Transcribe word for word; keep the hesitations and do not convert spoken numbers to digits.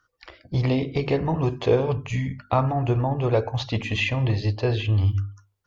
Il est également l'auteur du amendement de la Constitution des États-Unis.